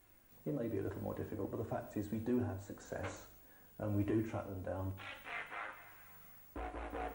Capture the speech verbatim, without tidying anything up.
It may be a little more difficult, but the fact is we do have success and we do track them down.